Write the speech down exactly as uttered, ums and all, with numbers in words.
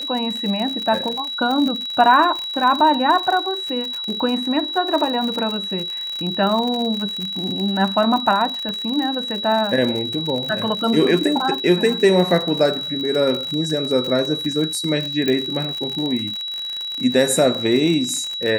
conhecimento e está é. colocando para trabalhar para você. O conhecimento está trabalhando para você. Então, você, na forma prática, assim, né? Você está é muito bom. Tá é. colocando eu, eu, tentei, prática, eu tentei uma faculdade primeira quinze anos atrás, eu fiz oito semestres de Direito, mas não concluí. E dessa vez, é,